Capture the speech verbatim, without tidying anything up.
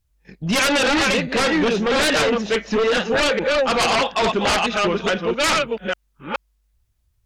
Die Analyse kann durch manuelle Inspektion erfolgen, aber auch automatisch durch ein Programm.